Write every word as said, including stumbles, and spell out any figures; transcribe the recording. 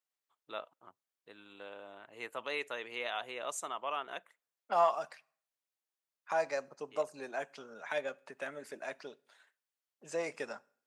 لأ، ال هي طَب إيه طيب هي هي أصلًا عبارة عن أكل؟ آه أكل. حاجة ي بتضّاف للأكل، حاجة بتتعمل في الأكل، زي كده.